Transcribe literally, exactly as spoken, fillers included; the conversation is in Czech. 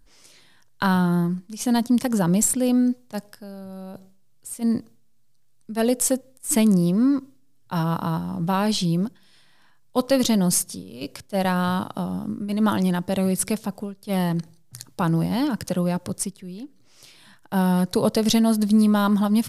A když se nad tím tak zamyslím, tak uh, si velice cením a, a vážím otevřenosti, která uh, minimálně na pedagogické fakultě panuje a kterou já pociťuji. Uh, tu otevřenost vnímám hlavně v